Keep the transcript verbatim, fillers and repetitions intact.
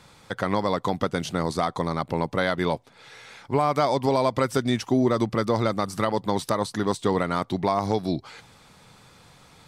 Taká novela kompetenčného zákona naplno prejavilo. Vláda odvolala predsedníčku Úradu pre dohľad nad zdravotnou starostlivosťou Renátu Bláhovú.